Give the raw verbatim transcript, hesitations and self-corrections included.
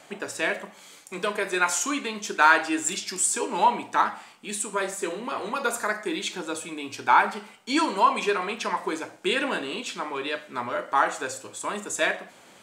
tá certo? Então, quer dizer, na sua identidade existe o seu nome, tá? Isso vai ser uma, uma das características da sua identidade. E o nome geralmente é uma coisa permanente na maioria, na maior parte das situações, tá certo?